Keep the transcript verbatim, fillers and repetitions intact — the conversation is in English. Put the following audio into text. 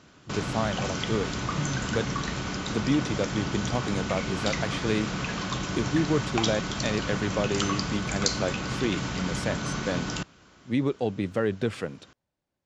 define what I'm doing. But the beauty that we've been talking about is that actually, if we were to let everybody be kind of like free in a sense, then we would all be very different.